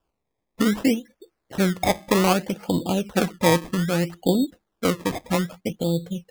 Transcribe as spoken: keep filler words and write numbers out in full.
Schließlich kommt abgeleitet vom Alltagsdeutschen Wort Grund, welches Kampf bedeutet.